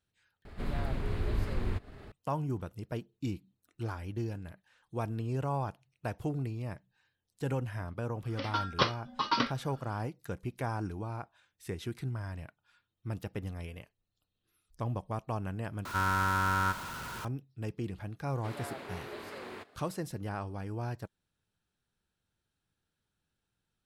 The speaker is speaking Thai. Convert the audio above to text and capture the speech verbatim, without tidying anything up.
ต้องอยู่แบบนี้ไปอีกหลายเดือนน่ะวันนี้รอดแต่พรุ่งนี้อ่ะจะโดนหามไปโรงพยาบาลหรือว่าถ้าโชคร้ายเกิดพิการหรือว่าเสียชีวิตขึ้นมาเนี่ยมันจะเป็นยังไงเนี่ยต้องบอกว่าตอนนั้นเนี่ยมันในปีหนึ่งพันเก้าร้อยเจ็ดสิบแปดเขาเซ็นสัญญาเอาไว้ว่าจะ